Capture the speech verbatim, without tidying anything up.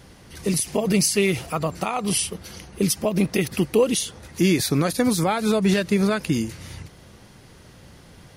Eles podem ser adotados? Eles podem ter tutores? Isso, nós temos vários objetivos aqui.